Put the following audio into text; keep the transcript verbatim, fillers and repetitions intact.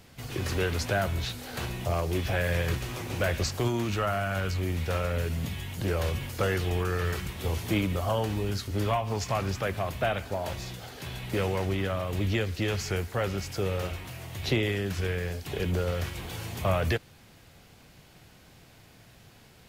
It's been established. Uh, we've had back-to-school drives. We've done, you know, things where we're, you know, feeding the homeless. We've also started this thing called Santa Claus, you know, where we uh, we give gifts and presents to kids and, and the uh, different